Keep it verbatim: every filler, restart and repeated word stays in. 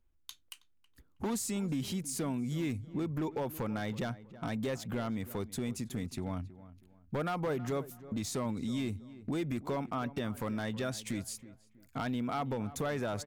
who sing di hit song "Ye" wey blow up for naija and get Grammy for twenty twenty-one. Burna Boy drop di song "Ye" wey become anthem for naija streets, and im album "Twice as